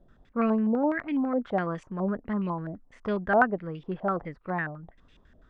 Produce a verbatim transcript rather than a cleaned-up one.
Growing more and more jealous moment by moment, still doggedly he held his ground.